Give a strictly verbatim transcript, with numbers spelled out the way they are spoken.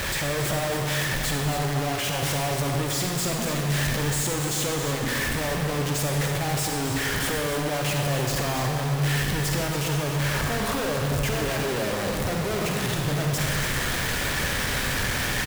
terrified to have irrational thoughts, like they've seen something that is so disturbing that they're just like capacity for irrational thought is gone. And it's gone, it's just like, oh cool, try that, I'm broken.